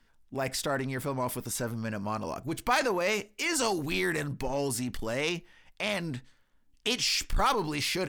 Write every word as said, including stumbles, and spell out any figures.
like starting your film off with a seven-minute monologue, which, by the way, is a weird and ballsy play, and it sh- probably should